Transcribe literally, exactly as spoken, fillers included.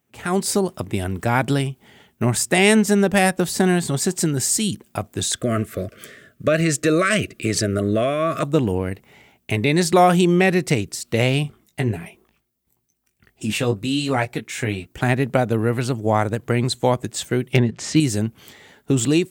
counsel of the ungodly, nor stands in the path of sinners, nor sits in the seat of the scornful. But his delight is in the law of the Lord, and in his law he meditates day and night. He shall be like a tree planted by the rivers of water that brings forth its fruit in its season, whose leaf